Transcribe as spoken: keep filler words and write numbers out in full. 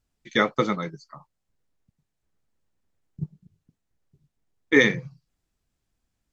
時期あったじゃないですか。ええ。